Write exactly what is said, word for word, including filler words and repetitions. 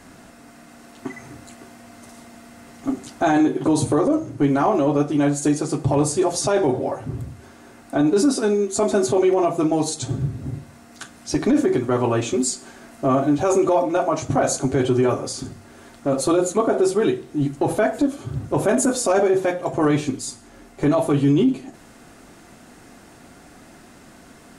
And it goes further. We now know that the United States has a policy of cyber war. And this is, in some sense, for me, one of the most significant revelations. Uh, and it hasn't gotten that much press compared to the others. Uh, so let's look at this really. Effective, offensive cyber effect operations can offer unique